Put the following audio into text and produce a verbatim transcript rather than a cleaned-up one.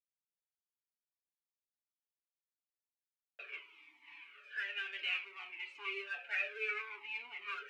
Hi, Mom and Dad. We want me to tell you how proud we are of you and how